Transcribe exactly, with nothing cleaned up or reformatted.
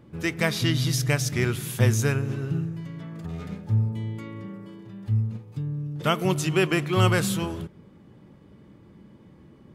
T'es caché jusqu'à ce qu'elle faisait. Tant qu'on petit bébé que l'enverso.